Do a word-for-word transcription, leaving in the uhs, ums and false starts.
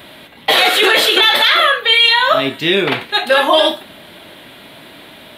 I bet you wish you got that on video. I do. The whole